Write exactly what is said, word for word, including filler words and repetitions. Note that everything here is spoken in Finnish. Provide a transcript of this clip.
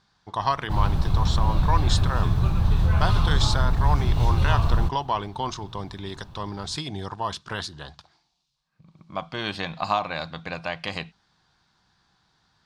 jonka Harri mainitti tuossa, on Roni Ström. Päivätöissään Roni on Reaktorin globaalin konsultointiliiketoiminnan Senior Vice President. Mä pyysin Harria, että me pidetään kehittämään.